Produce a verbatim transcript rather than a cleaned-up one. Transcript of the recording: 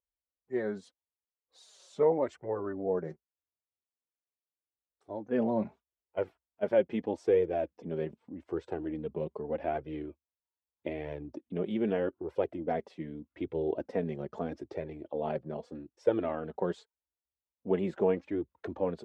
is so much more rewarding. All day long. I've I've had people say that, you know, they first time reading the book or what have you, and you know, even uh, reflecting back to people attending, like clients attending a live Nelson seminar, and of course, when he's going through components